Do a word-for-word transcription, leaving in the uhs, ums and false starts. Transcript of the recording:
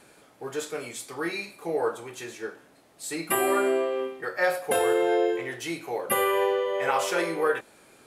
we're just going to use three chords, which is your C chord, your F chord, and your G chord. And I'll show you where to